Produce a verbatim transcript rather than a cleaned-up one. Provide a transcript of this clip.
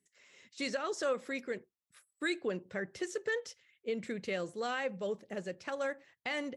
She's also a frequent, frequent participant in True Tales Live, both as a teller and